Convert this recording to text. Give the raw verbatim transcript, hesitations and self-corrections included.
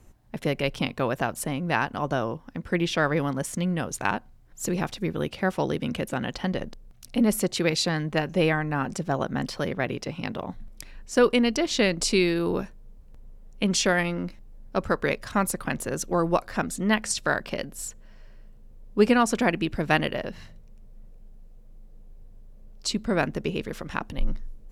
I feel like I can't go without saying that, although I'm pretty sure everyone listening knows that. So we have to be really careful leaving kids unattended in a situation that they are not developmentally ready to handle. So in addition to ensuring appropriate consequences or what comes next for our kids, we can also try to be preventative to prevent the behavior from happening